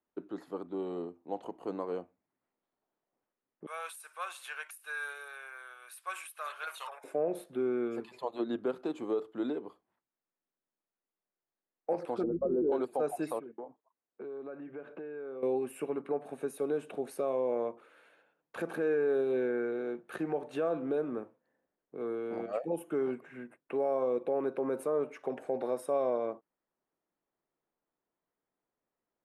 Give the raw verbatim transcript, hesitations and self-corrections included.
C'est plus vers de l'entrepreneuriat. Euh, je sais pas, je dirais que c'était. C'est pas juste un rêve d'enfance C'est de. question de liberté, tu veux être plus libre. Je Parce pense qu'en que comme général, les gens le font ça pour c'est ça, sûr. tu vois. Euh, la liberté euh, sur le plan professionnel, je trouve ça euh, très très euh, primordial même. Euh, je Ouais. pense que tu- toi, toi en étant médecin, tu comprendras ça.